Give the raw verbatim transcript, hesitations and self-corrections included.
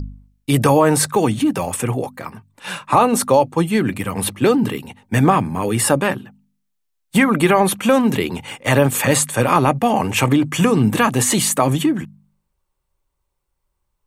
Idag är en skojig dag för Håkan. Han ska på julgransplundring med mamma och Isabelle. Julgransplundring är en fest för alla barn som vill plundra det sista av jul.